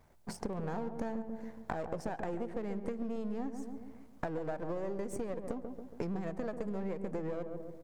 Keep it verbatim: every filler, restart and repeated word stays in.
astronauta, hay, o sea, hay diferentes líneas a lo largo del desierto. Imagínate la tecnología que debió